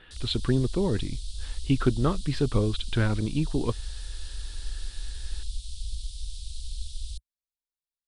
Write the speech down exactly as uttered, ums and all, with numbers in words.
the supreme authority. He could not be supposed to have an equal authority.